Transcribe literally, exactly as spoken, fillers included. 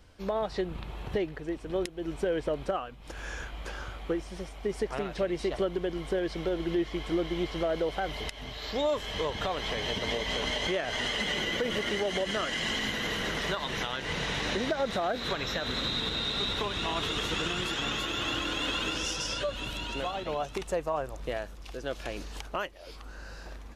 Martian thing because it's a London Midland service on time. But it's the sixteen twenty-six London Midland service from Birmingham New Street to London Euston via Northampton. Whoa! Well, Coventry hit the water. Yeah. three fifty-one nineteen. It's not on time. Is it not on time? twenty-seven. We'll call it Martian for the music. No vinyl, paint. I did say vinyl. Yeah, there's no paint. I know.